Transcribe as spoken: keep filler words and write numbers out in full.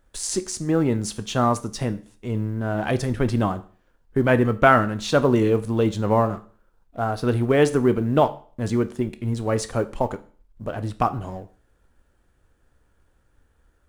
six millions for Charles the Tenth in uh, eighteen twenty-nine, who made him a baron and chevalier of the Legion of Honor, uh, so that he wears the ribbon not, as you would think, in his waistcoat pocket, but at his buttonhole.